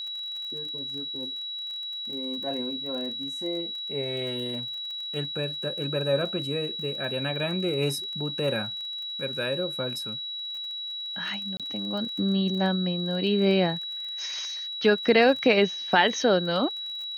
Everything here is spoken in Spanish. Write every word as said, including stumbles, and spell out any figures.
Súper, súper. Eh, dale, hoy yo. A ver, dice, eh, el, perta- el verdadero apellido de, de Ariana Grande es Butera. ¿Verdadero o falso? Ay, no tengo ni la menor idea. Yo creo que es falso, ¿no?